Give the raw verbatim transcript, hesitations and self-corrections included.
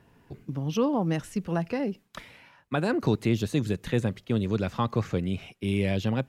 Bonjour, merci pour l'accueil. Madame Côté, je sais que vous êtes très impliquée au niveau de la francophonie et euh, j'aimerais